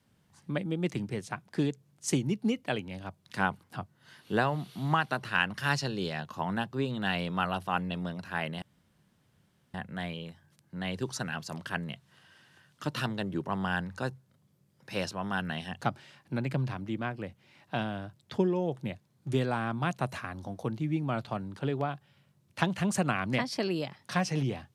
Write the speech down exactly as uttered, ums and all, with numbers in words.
ไม่ไม่ไม่ถึงเพจสามคือสี่นิดๆอะไรอย่างเงี้ยครับครับครับแล้วมาตรฐานค่าเฉลี่ยของนักวิ่งในมาราธอนในเมืองไทยเนี่ยในในทุกสนามสำคัญเนี่ยเขาทำกันอยู่ประมาณก็เพจประมาณไหนฮะครับนั่นนี่คำถามดีมากเลยทั่วโลกเนี่ยเวลามาตรฐานของคนที่วิ่งมาราธอนเขาเรียกว่าทั้งทั้งสนามเนี่ยค่าเฉลี่ยค่าเฉลี่ย